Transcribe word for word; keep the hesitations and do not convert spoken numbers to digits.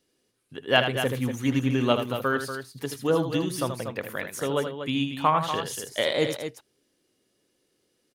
That being said, if you really, really love the first, this will do something different. So, like, be cautious. It's,